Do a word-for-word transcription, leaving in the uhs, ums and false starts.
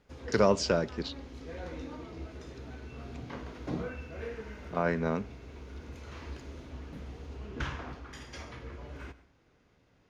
Kral Şakir. Aynen.